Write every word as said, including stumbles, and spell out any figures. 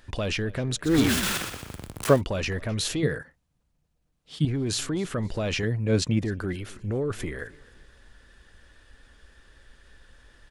pleasure comes grief. From pleasure comes fear. He who is free from pleasure knows neither grief nor fear.